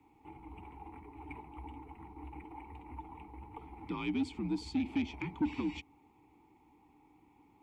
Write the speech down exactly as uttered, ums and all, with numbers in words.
Divers from the Seafish Aquaculture